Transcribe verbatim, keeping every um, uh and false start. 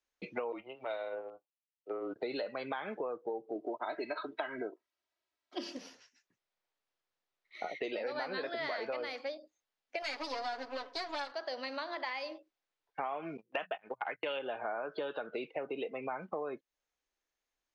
rồi nhưng mà ừ, tỷ lệ may mắn của của của của Hải thì nó không tăng được. À, tỷ lệ may mắn thì nó cũng vậy thôi. Cái này phải cái này phải dựa vào thực lực chứ không có từ may mắn ở đây. Không, đám bạn của Hải chơi là hả chơi toàn tỷ theo tỷ lệ may mắn thôi.